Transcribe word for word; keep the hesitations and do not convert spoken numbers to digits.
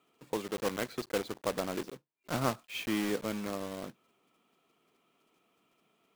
fost jucător Nexus care se ocupa de analiză. Aha. Și în uh,